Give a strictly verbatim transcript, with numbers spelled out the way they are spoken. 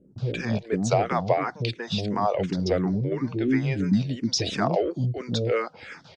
bin mit Sarah Wagenknecht mal auf den Salomonen gewesen. Die lieben sich ja auch und äh,